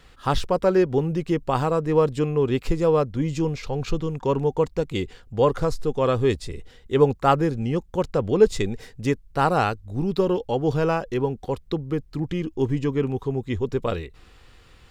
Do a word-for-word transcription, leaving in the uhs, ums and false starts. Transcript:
হাসপাতালে বন্দীকে পাহারা দেওয়ার জন্য রেখে যাওয়া দুইজন সংশোধন কর্মকর্তাকে বরখাস্ত করা হয়েছে এবং তাদের নিয়োগকর্তা বলেছেন যে তারা গুরুতর অবহেলা এবং কর্তব্যের ত্রুটির অভিযোগের মুখোমুখি হতে পারে।